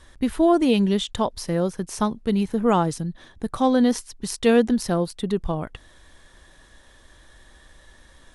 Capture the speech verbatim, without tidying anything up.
Before the English topsails had sunk beneath the horizon, the colonists bestirred themselves to depart.